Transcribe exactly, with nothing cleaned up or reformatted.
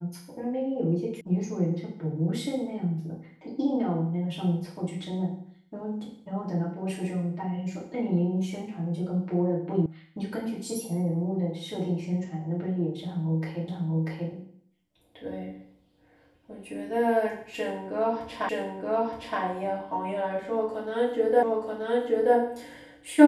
凑，那明明有一些女主人就不是那样子的，她硬要往那个上面凑，就真的，然后就然后等到播出之后，大家就说，那你明明宣传的就跟播的不一样，你就根据之前的人物的设定宣传，那不是也是很 OK， 是很 OK 的。对，我觉得整个产整个产业行业来说，可能觉得我可能觉得需要